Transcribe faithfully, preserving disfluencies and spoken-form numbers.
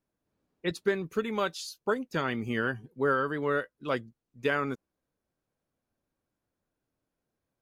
it's been pretty much springtime here, where everywhere, like down